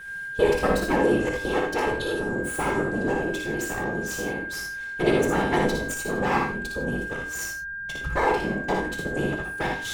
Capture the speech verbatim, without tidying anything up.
He had come to believe that he had done evil far below Teresa all these years, and it was my vengeance to allow him to believe this, to prod him back to believe afresh